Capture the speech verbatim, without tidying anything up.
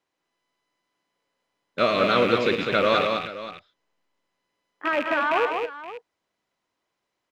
Uh-oh, now it looks like you cut off. Hi, Charles.